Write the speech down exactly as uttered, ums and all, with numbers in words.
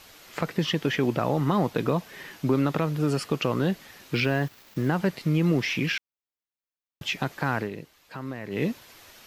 faktycznie to się udało. Mało tego, byłem naprawdę zaskoczony, że nawet nie musisz Akary kamery